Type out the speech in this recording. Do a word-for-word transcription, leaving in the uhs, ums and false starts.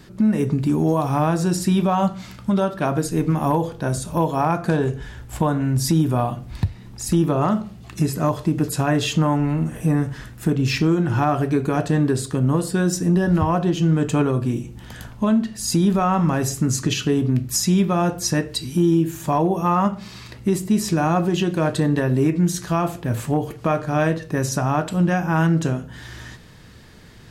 eben die Oase Siva, und dort gab es eben auch das Orakel von Siva. Siva ist auch die Bezeichnung für die schönhaarige Göttin des Genusses in der nordischen Mythologie. Und Siva, meistens geschrieben Ziva, Z I V A, ist die slawische Göttin der Lebenskraft, der Fruchtbarkeit, der Saat und der Ernte.